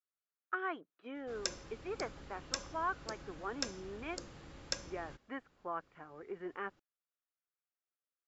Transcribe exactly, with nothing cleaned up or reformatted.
I do. Is it a special clock like the one in Munich? Yes, this clock tower is an